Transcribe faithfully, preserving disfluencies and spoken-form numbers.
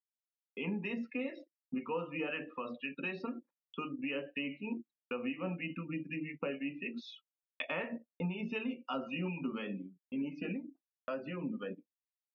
In this case, because we are at first iteration, so we are taking the v one, v two, v three, v five, v six and initially assumed value. Initially assumed value.